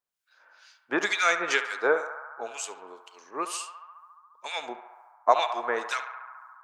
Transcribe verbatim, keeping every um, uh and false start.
Bir gün aynı cephede omuz omuza otururuz ama bu ama bu meydan